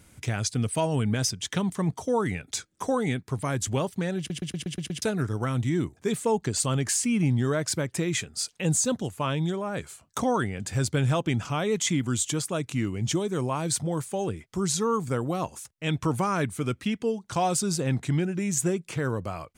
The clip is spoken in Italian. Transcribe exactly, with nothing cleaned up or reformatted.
Cast and the following message come from Corient. Corient provides wealth management centered around you. They focus on exceeding your expectations and simplifying your life. Corient has been helping high achievers just like you enjoy their lives more fully, preserve their wealth, and provide for the people, causes, and communities they care about.